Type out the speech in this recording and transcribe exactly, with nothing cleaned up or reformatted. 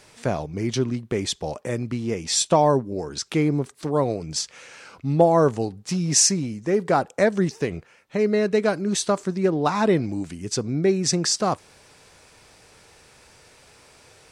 Fell, Major League Baseball, N B A, Star Wars, Game of Thrones, Marvel, D C. They've got everything. Hey man, they got new stuff for the Aladdin movie. It's amazing stuff.